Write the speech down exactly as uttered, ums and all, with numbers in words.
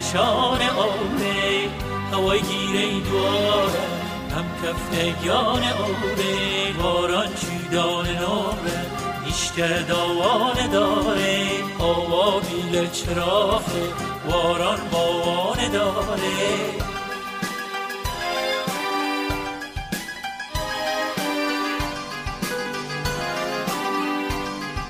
شان آره هوای گیره دواره هم کفتگان آره باران چیدان نوره نیشته دوان داره آوا بیل چراخه واران باوان داره